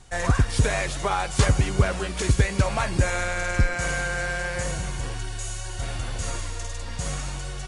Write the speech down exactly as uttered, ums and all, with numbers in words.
Stash spots everywhere in case they know my name.